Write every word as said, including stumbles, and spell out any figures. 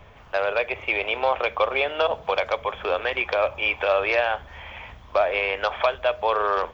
La verdad que sí, venimos recorriendo por acá por Sudamérica y todavía va, eh, nos falta por,